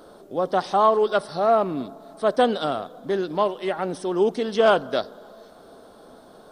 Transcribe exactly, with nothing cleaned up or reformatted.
وتحار الأفهام فتنأى بالمرء عن سلوك الجادة.